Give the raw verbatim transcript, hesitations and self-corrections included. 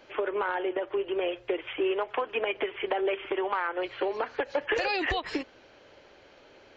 formale da cui dimettersi, non può dimettersi dall'essere umano, insomma. Però è un po'...